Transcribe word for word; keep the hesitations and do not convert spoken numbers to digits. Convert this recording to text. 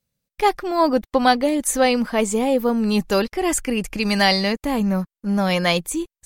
Как могут, помогают своим хозяевам не только раскрыть криминальную тайну, но и найти